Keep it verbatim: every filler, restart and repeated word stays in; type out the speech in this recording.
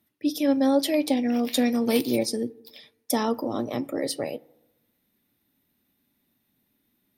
Became a military general during the late years of the Daoguang Emperor's reign.